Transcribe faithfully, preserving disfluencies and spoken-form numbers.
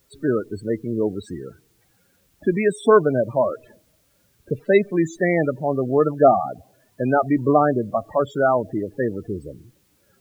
Spirit is making you overseer. To be a servant at heart, to faithfully stand upon the Word of God and not be blinded by partiality or favoritism.